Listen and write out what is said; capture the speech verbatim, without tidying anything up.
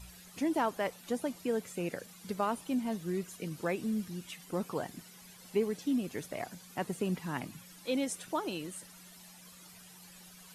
Turns out that, just like Felix Sater, Dvoskin has roots in Brighton Beach, Brooklyn. They were teenagers there at the same time. In his twenties.